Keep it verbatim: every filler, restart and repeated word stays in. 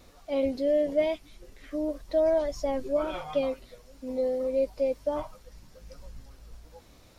Elle devait pourtant savoir qu'elle ne l'était pas.